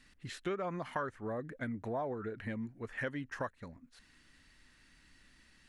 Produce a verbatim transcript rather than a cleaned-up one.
He stood on the hearth-rug and glowered at him with heavy truculence.